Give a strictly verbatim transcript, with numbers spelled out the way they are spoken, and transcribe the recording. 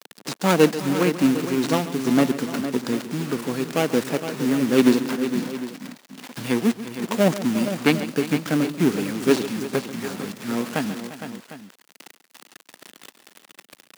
The father didn't wait until the result of the medical consultation before he tried the effect of the young lady's attack. And herewith he caused me to bring taking prematurely and visiting the best of our friend.